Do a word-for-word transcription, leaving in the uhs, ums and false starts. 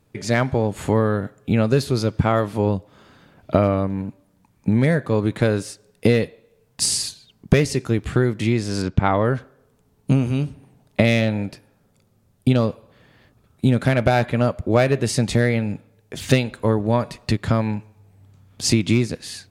example for, you know, this was a powerful um, miracle because it basically proved Jesus' power. Mm-hmm. And, you know, you know, kind of backing up, why did the centurion think or want to come see Jesus?